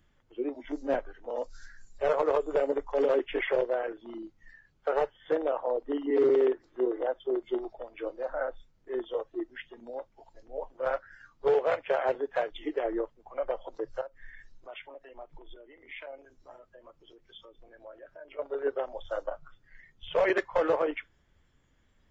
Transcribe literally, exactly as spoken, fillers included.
حضوری وجود نداره. ما در حال حاضر در مورد کالاهای کشاورزی فقط سه نهاده ذرت و جو و کنجانه هست به اضافه گوشت مرغ، تخم مرغ و روغن که ارز ترجیحی دریافت میکنن و خب بهتر مشمول قیمت گذاری میشن و قیمت گذاری که سازمان حمایت انجام بده و مصوب است. سایر کالاهایی که